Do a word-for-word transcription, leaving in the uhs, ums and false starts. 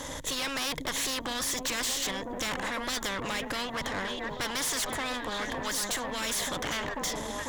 Thea made a feeble suggestion that her mother might go with her, but Missus Kronborg was too wise for that.